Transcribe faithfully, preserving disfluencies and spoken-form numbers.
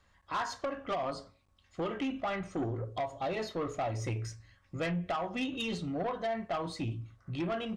As per clause forty point four of I S four fifty-six, when tau v is more than tau c given in